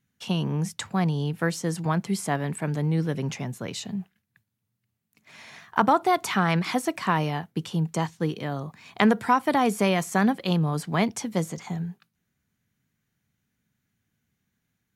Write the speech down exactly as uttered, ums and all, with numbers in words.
Kings twenty, verses one through seven from the New Living Translation. About that time, Hezekiah became deathly ill, and the prophet Isaiah, son of Amos, went to visit him.